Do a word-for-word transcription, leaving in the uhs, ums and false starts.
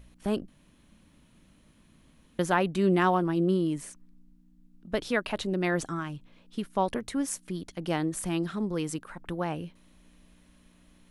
Thank as I do now on my knees. But here, catching the mayor's eye, he faltered to his feet again, saying humbly as he crept away,